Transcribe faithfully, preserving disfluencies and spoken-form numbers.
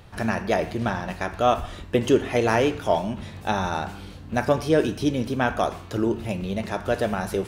ขนาดใหญ่ขึ้นมานะครับก็เป็นจุดไฮไลท์ของอ่านักท่องเที่ยวอีกที่หนึ่งที่มาเกาะทะลุแห่งนี้นะครับก็จะมาเซล